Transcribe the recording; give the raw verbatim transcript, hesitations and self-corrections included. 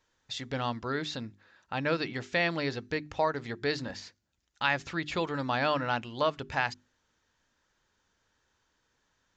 You've been on, Bruce, and I know that your family is a big part of your business. I have three children of my own, and I'd love to pass